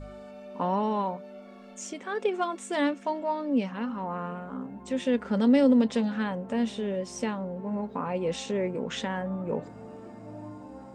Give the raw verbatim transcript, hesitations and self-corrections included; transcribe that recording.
哦，其他地方自然风光也还好啊，就是可能没有那么震撼，但是像温哥华也是有山有